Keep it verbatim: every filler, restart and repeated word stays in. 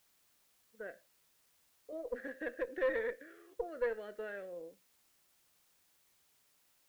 네. 오 네. 오 네 맞아요.